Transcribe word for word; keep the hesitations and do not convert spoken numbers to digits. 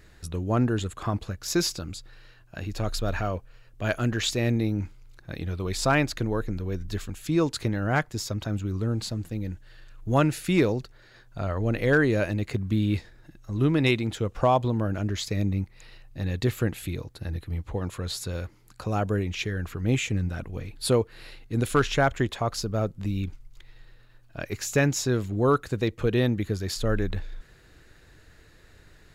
The wonders of complex systems. Uh, he talks about how by understanding uh, you know, the way science can work and the way the different fields can interact is sometimes we learn something in one field uh, or one area, and it could be illuminating to a problem or an understanding in a different field. And it can be important for us to collaborate and share information in that way. So in the first chapter, he talks about the uh, extensive work that they put in because they started